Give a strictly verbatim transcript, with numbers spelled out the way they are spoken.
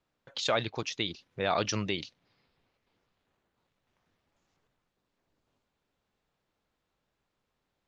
kişi Ali Koç değil veya Acun değil.